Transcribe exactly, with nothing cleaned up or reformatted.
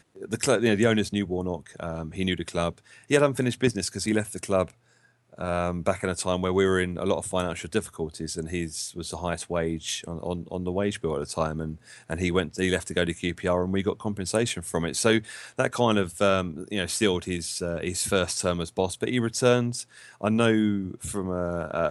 the you know, the owners knew Warnock. Um, he knew the club. He had unfinished business because he left the club um, back in a time where we were in a lot of financial difficulties, and his was the highest wage on, on, on the wage bill at the time, and and he went he left to go to Q P R, and we got compensation from it. So that kind of um, you know sealed his uh, his first term as boss. But he returned. I know from a,